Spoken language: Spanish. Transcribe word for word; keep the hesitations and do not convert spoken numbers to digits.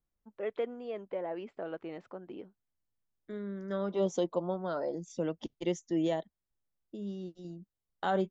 un pretendiente a la vista o lo tiene escondido. Mm, no, yo soy como Mabel, solo quiero estudiar. Y ahorita